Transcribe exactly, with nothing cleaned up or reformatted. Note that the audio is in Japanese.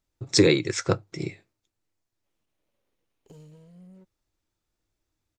どっちがいいですかっていう。うーん。